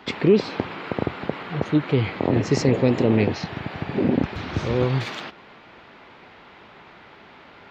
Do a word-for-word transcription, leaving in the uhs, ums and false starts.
Cruz. Así que así se encuentra, amigos. Oh.